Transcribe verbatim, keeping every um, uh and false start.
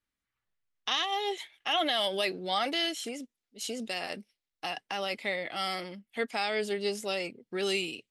I I don't know. Like Wanda, she's she's bad. I I like her. Um, her powers are just like really